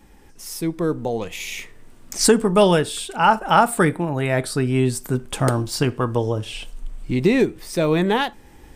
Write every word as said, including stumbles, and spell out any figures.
Super bullish. Super bullish. I, I frequently actually use the term super bullish. You do. So in that